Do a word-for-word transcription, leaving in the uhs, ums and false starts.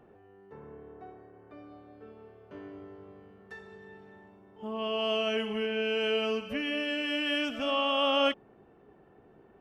I will be the